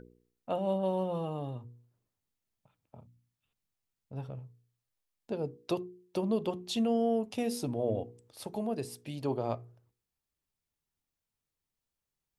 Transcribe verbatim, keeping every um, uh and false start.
ああ、だから、だからど、どの、どっちのケースも、そこまでスピードが、